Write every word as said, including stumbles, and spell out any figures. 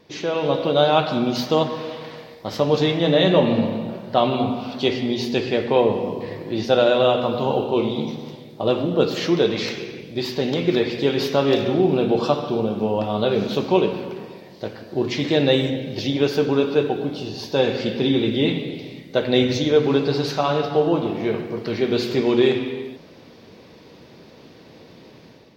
Šel na to na nějaké místo a samozřejmě nejenom tam v těch místech jako Izraele a tam toho okolí, ale vůbec všude, když byste někde chtěli stavět dům nebo chatu nebo já nevím, cokoliv, tak určitě nejdříve se budete, pokud jste chytrý lidi, tak nejdříve budete se schánět po vodě, že jo? Protože bez ty vody